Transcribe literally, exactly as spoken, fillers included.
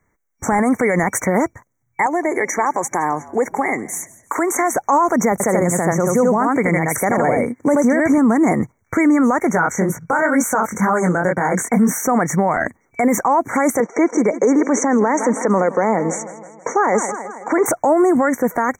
Planning for your next trip? Elevate your travel style with Quince. Quince has all the jet-setting essentials you'll want for your next getaway, like European linen, premium luggage options, buttery soft Italian leather bags, and so much more. And is all priced at fifty to eighty percent less than similar brands. Plus, Quince only works with factories